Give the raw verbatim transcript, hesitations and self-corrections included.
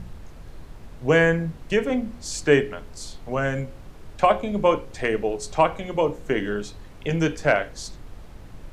When giving statements, when talking about tables, talking about figures in the text,